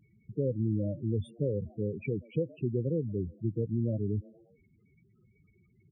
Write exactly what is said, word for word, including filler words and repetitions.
determina lo sforzo, cioè ciò che dovrebbe determinare lo sforzo.